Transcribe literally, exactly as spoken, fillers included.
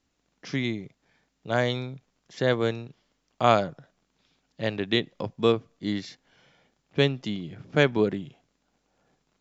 three nine seven R and the date of birth is twenty February